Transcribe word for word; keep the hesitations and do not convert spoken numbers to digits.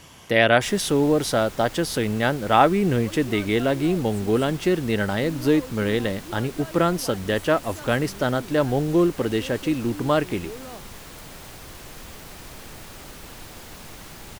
तेराशें स वर्सा ताच्या सैन्यान रावी न्हंयचे देगेलागीं मंगोलांचेर निर्णायक जैत मेळयलें आनी उपरांत सद्याच्या अफगाणिस्तानांतल्या मोंगोल प्रदेशाची लुटमार केली.